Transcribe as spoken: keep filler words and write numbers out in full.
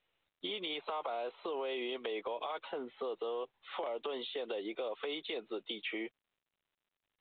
伊丽莎白是位于美国阿肯色州富尔顿县的一个非建制地区。